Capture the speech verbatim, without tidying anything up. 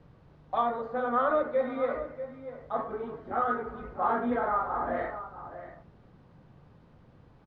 और मुसलमानों के लिए अपनी जान की बाजी लगा रहा है।